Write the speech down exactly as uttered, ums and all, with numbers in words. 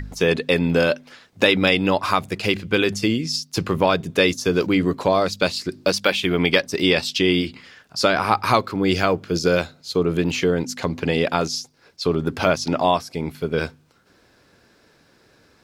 in that they may not have the capabilities to provide the data that we require, especially especially when we get to E S G. So h- how can we help as a sort of insurance company, as sort of the person asking for the...